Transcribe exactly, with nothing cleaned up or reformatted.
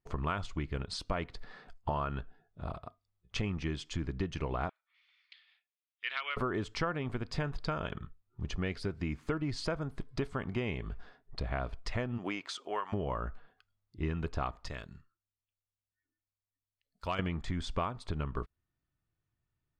from last week, and it spiked on uh, changes to the digital app. It, however, is charting for the tenth time, which makes it the thirty-seventh different game to have ten weeks or more in the top ten. Climbing two spots to number